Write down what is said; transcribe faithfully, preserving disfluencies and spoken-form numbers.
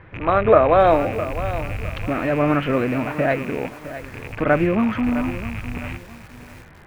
Me han clavado. Bueno, ya por lo menos sé lo que tengo que hacer ahí, pero... Pues rápido, vamos, vamos, vamos.